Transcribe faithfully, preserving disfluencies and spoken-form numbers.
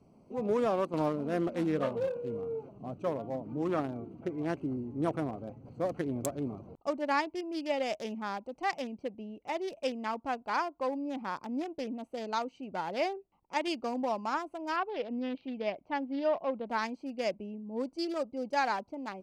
ဟိုမိုးရွာတော့ကျွန်တော်လည်းအိမ်ရတော့အိမ်မှာအာကြောက်တော့ပေါ့မိုးရွာဖိအိမ်ကဒီမြောက်ခန့်ပါပဲဆိုတော့ဖိအိမ်တော့အိမ်မှာအုတ်တိုင်းပြမိခဲ့တဲ့အိမ်ဟာတစ်ထပ်အိမ်ဖြစ်ပြီးအဲ့ဒီအိမ်နောက်ဘက်ကကုန်းမြင့်ဟာအမြင့်ပေ၂၀လောက်ရှိပါတယ်အဲ့ဒီကုန်းပေါ်မှာ၁၅ပေအမြင့်ရှိတဲ့ခြံစည်းရိုးအုတ်တိုင်းရှိခဲ့ပြီးမိုးကြီးလို့ပြိုကျတာဖြစ်နိုင်